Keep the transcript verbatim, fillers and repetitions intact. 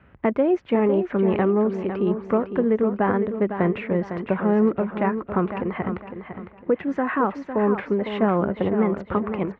A day's journey from the Emerald City brought the little band of adventurers to the home of Jack Pumpkinhead, which was a house formed from the shell of an immense pumpkin.